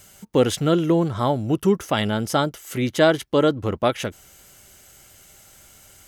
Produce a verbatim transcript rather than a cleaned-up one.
personal loan हांव Muthoot फायनान्सांत Freecharge परत भरपाक शक